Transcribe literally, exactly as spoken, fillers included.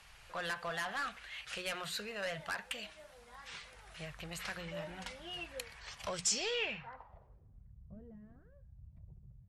con la colada que ya hemos subido del parque. Mirad que me está ayudando. Oye.